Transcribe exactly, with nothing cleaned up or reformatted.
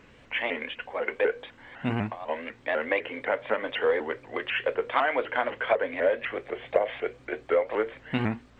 changed quite a bit. Mm-hmm. um, and making Pet Sematary, which, which at the time was kind of cutting edge with the stuff that it dealt with, mm-hmm.